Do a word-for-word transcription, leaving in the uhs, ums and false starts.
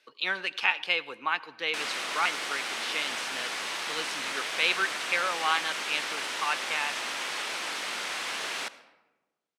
Enter the Cat Cave with Michael Davis, with Brian Frick, and Shannon Smith to listen to your favorite Carolina Panthers podcast.